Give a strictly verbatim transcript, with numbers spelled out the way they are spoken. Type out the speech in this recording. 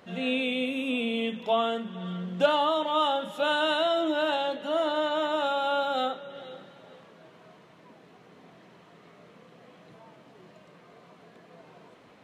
الذي قدر فهدى